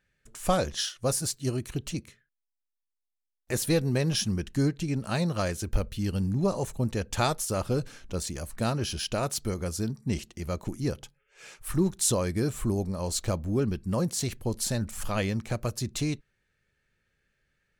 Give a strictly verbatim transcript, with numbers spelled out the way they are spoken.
Falsch. Was ist Ihre Kritik? Es werden Menschen mit gültigen Einreisepapieren nur aufgrund der Tatsache, dass sie afghanische Staatsbürger sind, nicht evakuiert. Flugzeuge flogen aus Kabul mit neunzig Prozent freien Kapazität.